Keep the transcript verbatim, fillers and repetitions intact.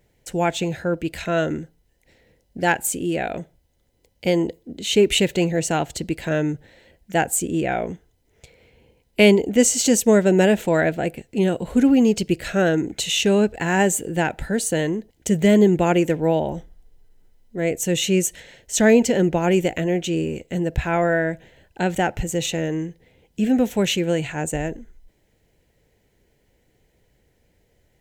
It's watching her become that C E O and shape-shifting herself to become that C E O. And this is just more of a metaphor of like, you know, who do we need to become to show up as that person to then embody the role, right? So she's starting to embody the energy and the power of that position even before she really has it.